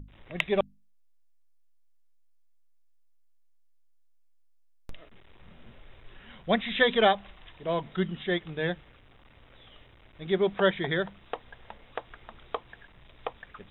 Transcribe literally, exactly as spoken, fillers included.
Why'd you get on? Once you shake it up, get all good and shaken there, and give a little pressure here.